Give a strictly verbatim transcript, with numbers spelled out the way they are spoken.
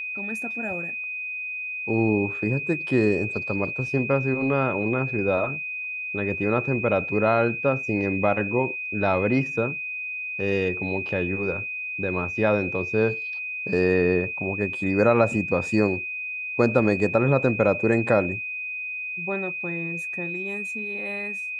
¿Cómo está por ahora? Uh, fíjate que en Santa Marta siempre ha sido una, una ciudad en la que tiene una temperatura alta, sin embargo, la brisa eh, como que ayuda demasiado, entonces eh, como que equilibra la situación. Cuéntame, ¿qué tal es la temperatura en Cali? Bueno, pues Cali en sí es